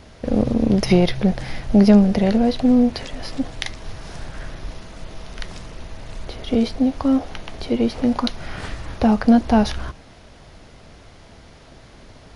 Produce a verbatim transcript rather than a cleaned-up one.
Дверь, блин. Где мы дрель возьмем, интересно? Интересненько, интересненько. Так, Наташ.